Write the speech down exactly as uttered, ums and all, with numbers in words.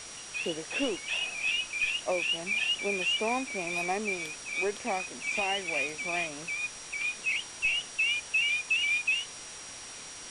to the coop open when the storm came, and I mean, we're talking sideways rain.